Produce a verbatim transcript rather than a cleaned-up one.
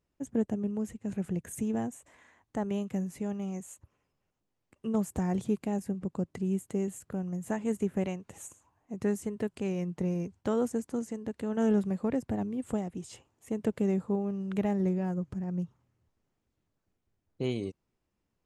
pues, pero también músicas reflexivas, también canciones nostálgicas, un poco tristes, con mensajes diferentes. Entonces siento que entre todos estos, siento que uno de los mejores para mí fue Avicii. Siento que dejó un gran legado para mí. Sí,